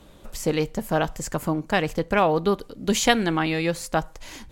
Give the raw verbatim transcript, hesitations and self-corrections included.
sig lite för att det ska funka riktigt bra. Och då, då känner man ju just att